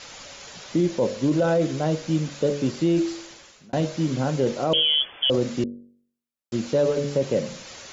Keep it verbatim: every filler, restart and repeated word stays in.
fifth of July nineteen thirty-six, nineteen hundred hours seventy-seven seconds.